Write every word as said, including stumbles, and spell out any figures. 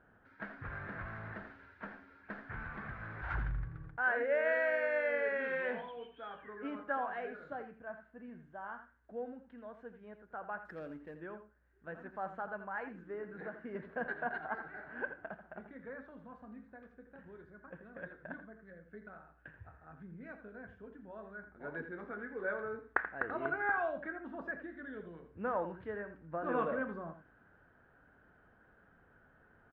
Aê! Volta, então, é isso aí, pra frisar como que nossa vinheta tá bacana, entendeu? Vai ser passada mais vezes aí. E quem ganha são os nossos amigos telespectadores. É bacana, né? Viu como é que é feita a, a, a vinheta, né? Show de bola, né? Agradecer nosso amigo Léo, né? Alô, Léo! Queremos você aqui, querido! Não, não queremos. Valeu, não, não, queremos não.